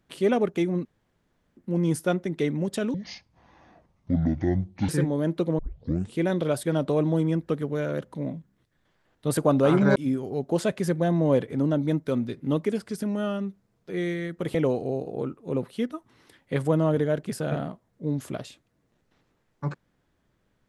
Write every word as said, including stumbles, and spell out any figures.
congela porque hay un, un instante en que hay mucha luz. Por lo tanto, ese momento como congela en relación a todo el movimiento que puede haber como... Entonces cuando hay un, y, o cosas que se puedan mover en un ambiente donde no quieres que se muevan, eh, por ejemplo, o, o, o el objeto, es bueno agregar quizá un flash. Okay.